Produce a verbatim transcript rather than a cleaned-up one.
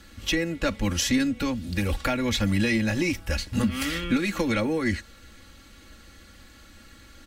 ochenta por ciento de los cargos a Milei en las listas, ¿no? Mm. Lo dijo Grabois